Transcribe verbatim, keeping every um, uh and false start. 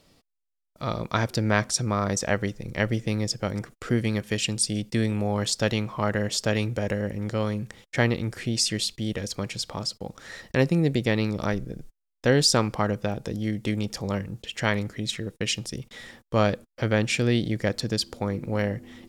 um, I have to maximize everything. Everything is about improving efficiency, doing more, studying harder, studying better, and going, trying to increase your speed as much as possible. And I think in the beginning, I there is some part of that that you do need to learn to try and increase your efficiency. But eventually you get to this point where